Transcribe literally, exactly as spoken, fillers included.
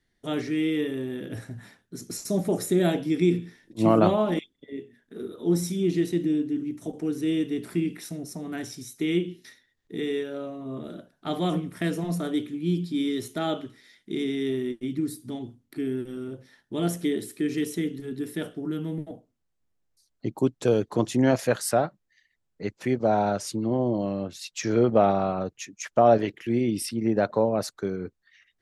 encourager euh, sans forcer à guérir, tu Voilà. vois. Et, et, euh, aussi, j'essaie de, de lui proposer des trucs sans, sans insister et euh, avoir une présence avec lui qui est stable et, et douce. Donc, euh, voilà ce que, ce que j'essaie de, de faire pour le moment. Écoute, euh, continue à faire ça. Et puis, bah, sinon, euh, si tu veux, bah, tu, tu parles avec lui et s'il est d'accord à ce que